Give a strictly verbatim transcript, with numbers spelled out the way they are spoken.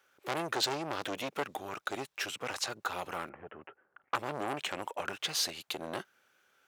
پنٕنۍ غذٲیی محدوٗدی پٮ۪ٹھ غور کٔرتھ چھُس بہٕ رژھاہ گابران ہیوٚتمُت اما میون کھٮ۪نُک آرڈر چھا صحیح کِنہٕ نہ۔